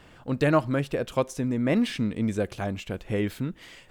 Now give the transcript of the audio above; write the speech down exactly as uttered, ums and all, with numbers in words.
Und dennoch möchte er trotzdem den Menschen in dieser kleinen Stadt helfen.